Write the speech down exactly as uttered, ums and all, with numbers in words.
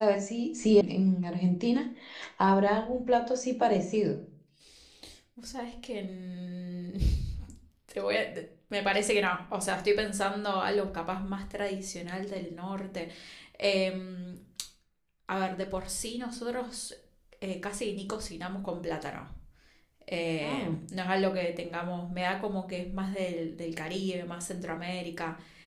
saber si, si en Argentina habrá algún plato así parecido. Vos sabés que mm, te voy a- te- me parece que no. O sea, estoy pensando algo capaz más tradicional del norte. Em, a ver, de por sí nosotros eh, casi ni cocinamos con plátano. Eh, Ah, no es algo que tengamos, me da como que es más del, del Caribe, más Centroamérica.